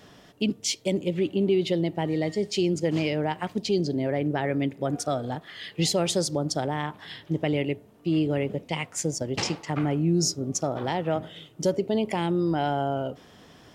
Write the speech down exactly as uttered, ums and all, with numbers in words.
each and every individual नेपालीलाई चाहिँ change गर्ने एउटा आफू चेन्ज हुने एउटा इन्भाइरोमेन्ट बन्छ होला, रिसोर्सेस बन्छ होला, नेपालीहरूले पे गरेको ट्याक्सेसहरू ठिक ठाममा युज हुन्छ होला र जति पनि काम